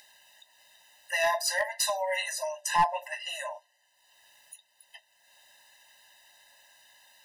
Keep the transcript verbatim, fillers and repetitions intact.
The observatory is on top of the hill.